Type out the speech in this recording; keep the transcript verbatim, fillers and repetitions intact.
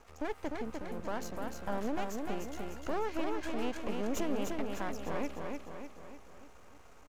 Select the control bus on the next page. Go ahead and create a username and password.